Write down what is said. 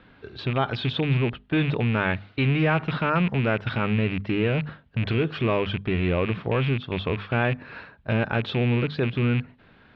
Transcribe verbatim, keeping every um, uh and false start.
Ze, wa- ze stonden op het punt om naar India te gaan, om daar te gaan mediteren. Een drugsloze periode voor ze, het was ook vrij uh, uitzonderlijk. Ze hebben toen een